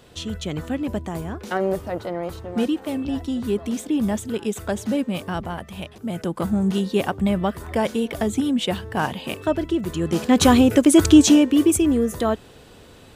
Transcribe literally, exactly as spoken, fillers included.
Jennifer ने बताया, मेरी फैमिली की ये तीसरी नस्ल इस कस्बे में आबाद है। मैं तो कहूँगी ये अपने वक्त का एक अजीम शाहकार है। खबर की वीडियो देखना चाहें तो विजिट कीजिए B B C news dot